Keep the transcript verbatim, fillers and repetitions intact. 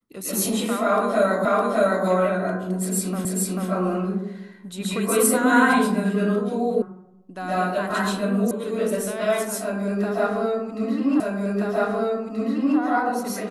Eu Eu senti senti falta falta, falta agora, aqui nessa assim, assim, falando, de de conhecer conhecer mais mais da da vida vida noturna, noturna, da da, da parte parte da da música, música, das das artes, artes, sabe? sabe? Eu Eu ainda estava tava muito, muito, sabe? Eu ainda muito tava muito limitada, limitada,